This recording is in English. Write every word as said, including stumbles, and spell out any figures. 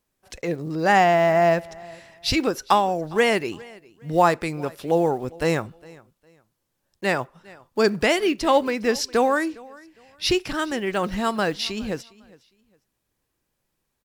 and laughed. She was already wiping the floor with them. Now, when Betty told me this story, she commented on how much she has